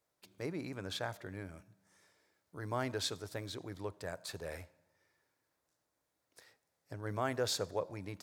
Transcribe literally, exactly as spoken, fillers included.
maybe even this afternoon, remind us of the things that we've looked at today. And remind us of what we need